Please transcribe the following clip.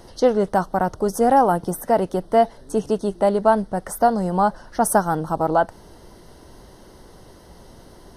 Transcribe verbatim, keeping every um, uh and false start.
Жергілікті ақпарат көздері лаңкестік әрекетті Техрик-и-Талибан Пәкістан ұйымы жасағанын хабарлады.